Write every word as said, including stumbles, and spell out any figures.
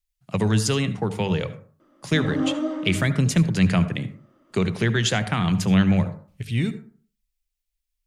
of a resilient portfolio. ClearBridge, a Franklin Templeton company. Go to clearbridge dot com to learn more. If you